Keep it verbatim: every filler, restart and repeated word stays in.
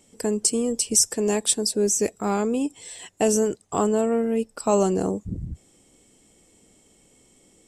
He continued his connections with the army as an honorary colonel.